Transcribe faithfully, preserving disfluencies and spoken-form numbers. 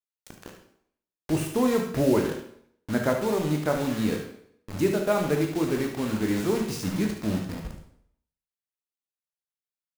Пустое поле, на котором никого нет. Где-то там далеко-далеко на горизонте сидит путник.